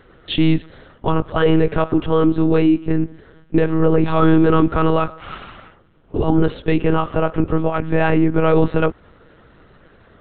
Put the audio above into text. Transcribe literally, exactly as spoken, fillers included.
she's on a plane a couple times a week and never really home, and I'm kind of like, well, I'm going to speak enough that I can provide value, but I also don't